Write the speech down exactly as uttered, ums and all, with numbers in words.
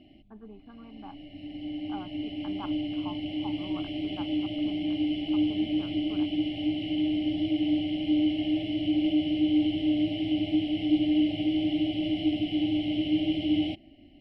มันจะมีเครื่องเล่นแบบเอ่อสิบอันดับของของโลกอ่ะเป็นแบบท็อปสิบท็อปสิบที่เยอะที่สุดอ่ะ